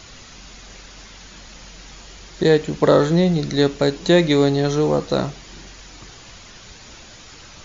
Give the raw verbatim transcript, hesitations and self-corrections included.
пять упражнений для подтягивания живота.